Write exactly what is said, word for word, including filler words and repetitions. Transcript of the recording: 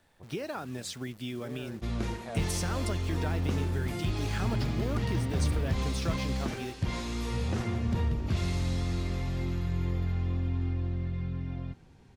Get on this review. I mean, it sounds like you're diving in very deeply. How much work is this for that construction company?